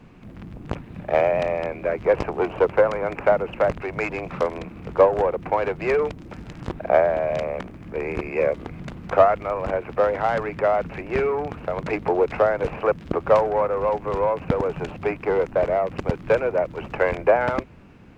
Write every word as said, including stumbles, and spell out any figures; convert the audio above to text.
And I guess it was a fairly unsatisfactory meeting from the Goldwater point of view. Uh, the um, Cardinal has a very high regard for you. Some people were trying to slip the Goldwater over also as a speaker at that Al Smith dinner. That was turned down.